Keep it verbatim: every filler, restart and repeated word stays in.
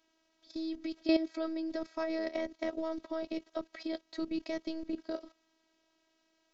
He began filming the fire and at one point it appeared to be getting bigger.